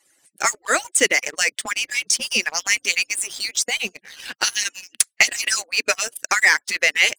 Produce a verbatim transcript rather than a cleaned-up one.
our world today, like twenty nineteen, online dating is a huge thing. Um, and I know we both are active in it.